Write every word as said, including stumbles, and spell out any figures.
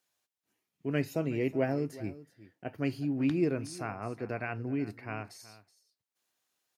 Wnaethon ni ei gweld hi, ac mae hi wir yn sâl gyda'r annwyd cas.